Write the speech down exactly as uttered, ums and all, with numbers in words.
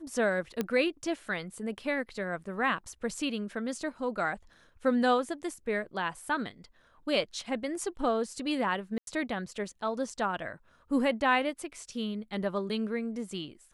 observed a great difference in the character of the raps proceeding from Mister Hogarth from those of the spirit last summoned, which had been supposed to be that of Mister Dempster's eldest daughter, who had died at sixteen and of a lingering disease.